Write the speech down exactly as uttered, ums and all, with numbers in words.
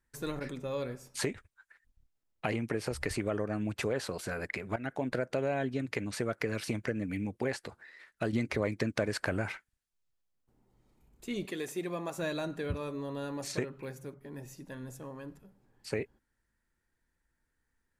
de los reclutadores. Sí. Hay empresas que sí valoran mucho eso, o sea, de que van a contratar a alguien que no se va a quedar siempre en el mismo puesto, alguien que va a intentar escalar. Sí, que les sirva más adelante, ¿verdad? No nada más sí. para el puesto que necesitan en ese momento. Sí.